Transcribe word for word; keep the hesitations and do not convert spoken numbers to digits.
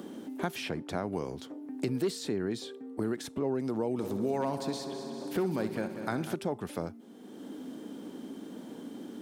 have shaped our world. In this series, we're exploring the role of the war artist, filmmaker and photographer